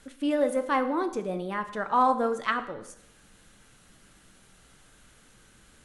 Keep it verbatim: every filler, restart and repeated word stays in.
feel as if I wanted any after all those apples.